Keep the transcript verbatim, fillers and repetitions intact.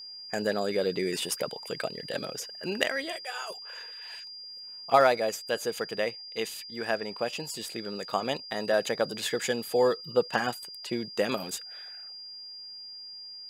and then all you gotta do is just double click on your demos, and there you go. Alright guys, that's it for today. If you have any questions, just leave them in the comment, and uh, check out the description for the path to demos.